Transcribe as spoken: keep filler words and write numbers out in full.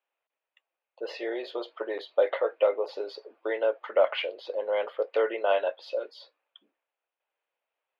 The series was produced by Kirk Douglas's Bryna Productions and ran for thirty-nine episodes.